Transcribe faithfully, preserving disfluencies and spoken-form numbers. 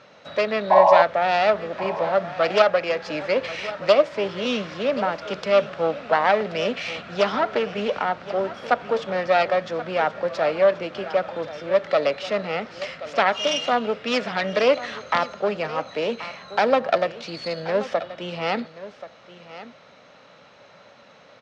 में मिल जाता है, वो भी बहुत बढ़िया बढ़िया चीज़ें। वैसे ही ये मार्केट है भोपाल में, यहाँ पे भी आपको सब कुछ मिल जाएगा जो भी आपको चाहिए। और देखिए क्या खूबसूरत कलेक्शन है। स्टार्टिंग फ्रॉम रुपीज़ हंड्रेड आपको यहाँ पे अलग अलग चीज़ें मिल सकती हैं।